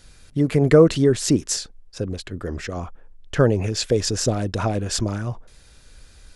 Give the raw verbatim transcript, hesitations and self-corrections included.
"You can go to your seats," said Mister Grimshaw, turning his face aside to hide a smile.